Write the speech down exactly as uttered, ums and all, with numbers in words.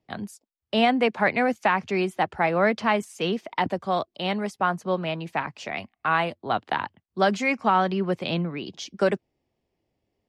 And they partner with factories that prioritize safe, ethical, and responsible manufacturing. I love that. Luxury quality within reach. Go to